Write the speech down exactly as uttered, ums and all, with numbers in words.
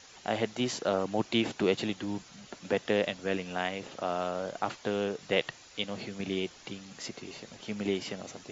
I had this uh, motive to actually do better and well in life uh, after that you know humiliating situation humiliation or something